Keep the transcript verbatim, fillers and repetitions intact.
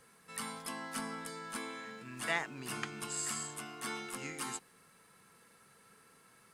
And that means